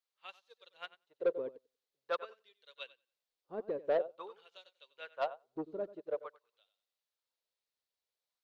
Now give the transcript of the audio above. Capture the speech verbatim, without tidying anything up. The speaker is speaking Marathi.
हास्यप्रधान चित्रपट डबल दी ट्रबल हा त्याचा दोन हजार चौदा चा दुसरा चित्रपट होता.